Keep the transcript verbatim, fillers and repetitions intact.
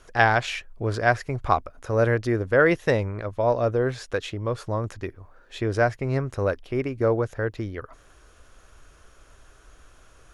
Ash was asking Papa to let her do the very thing of all others that she most longed to do. She was asking him to let Katie go with her to Europe.